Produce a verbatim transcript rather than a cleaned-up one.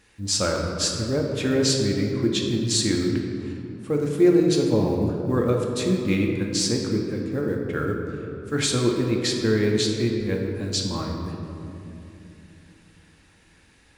In silence, the rapturous meeting which ensued, for the feelings of all were of too deep and sacred a character for so inexperienced a pen as mine.